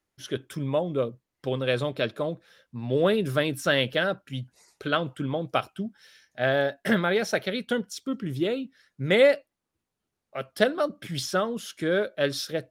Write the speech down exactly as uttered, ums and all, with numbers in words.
puisque tout le monde a, pour une raison quelconque, moins de vingt-cinq ans, puis plante tout le monde partout. Euh, Mariah Sakkari est un petit peu plus vieille, mais a tellement de puissance qu'elle serait